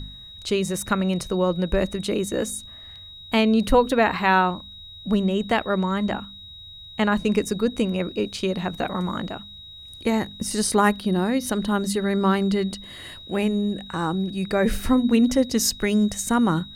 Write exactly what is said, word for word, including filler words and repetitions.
Jesus coming into the world and the birth of Jesus. And you talked about how we need that reminder. And I think it's a good thing each year to have that reminder. Yeah, it's just like, you know, sometimes you're reminded when um, you go from winter to spring to summer.